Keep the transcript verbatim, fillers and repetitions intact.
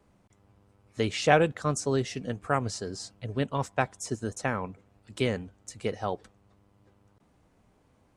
They shouted consolation and promises and went off back to the town again to get help.